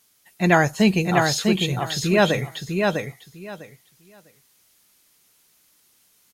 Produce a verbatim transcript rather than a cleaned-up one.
and are thinking and of are thinking of to the other, to the other, to the other, to the other.